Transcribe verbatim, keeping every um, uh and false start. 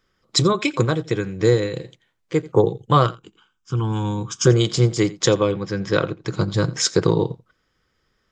自分は結構慣れてるんで、結構、まあ、その、普通に一日で行っちゃう場合も全然あるって感じなんですけど、